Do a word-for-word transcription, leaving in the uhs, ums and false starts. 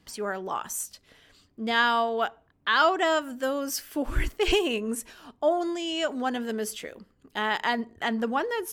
you are lost. Now, out of those four things, only one of them is true. Uh, and, and the one that's